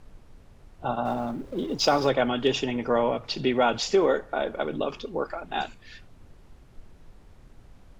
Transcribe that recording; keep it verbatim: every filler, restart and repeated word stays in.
Um, it sounds like I'm auditioning to grow up to be Rod Stewart. I, I would love to work on that.